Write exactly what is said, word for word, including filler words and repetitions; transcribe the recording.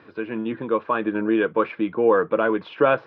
decision. You can go find it and read it at Bush v. Gore, but I would stress